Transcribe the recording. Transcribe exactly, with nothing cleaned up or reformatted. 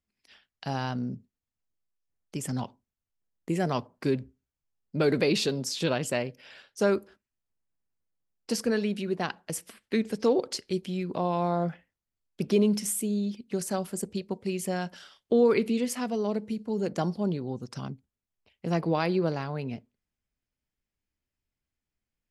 Um, these are not, these are not good motivations, should I say. So just going to leave you with that as food for thought. If you are beginning to see yourself as a people pleaser, or if you just have a lot of people that dump on you all the time, it's like, why are you allowing it?